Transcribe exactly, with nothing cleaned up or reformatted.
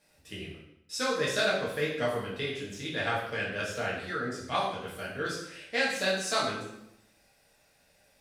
team. So they set up a fake government agency to have clandestine hearings about the defenders and sent summons